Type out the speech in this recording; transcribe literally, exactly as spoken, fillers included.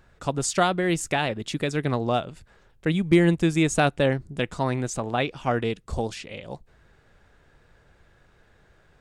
called the Strawberry Sky that you guys are going to love. For you beer enthusiasts out there, they're calling this a light-hearted Kolsch ale.